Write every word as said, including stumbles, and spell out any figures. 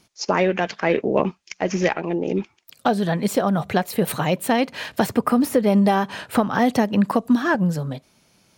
zwei oder drei Uhr. Also sehr angenehm. Also dann ist ja auch noch Platz für Freizeit. Was bekommst du denn da vom Alltag in Kopenhagen so mit?